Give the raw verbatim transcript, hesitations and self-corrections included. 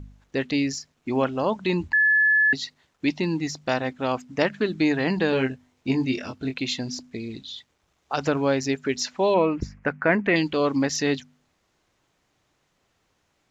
That is, you are logged in page within this paragraph that will be rendered in the applications page. Otherwise, if it's false, the content or message